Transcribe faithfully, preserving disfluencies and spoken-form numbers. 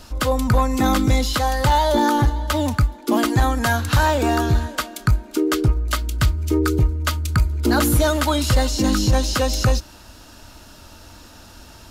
Mbona umeshalala, mm, wanaona haya. Nafsi yangu isha sha sha sha sha.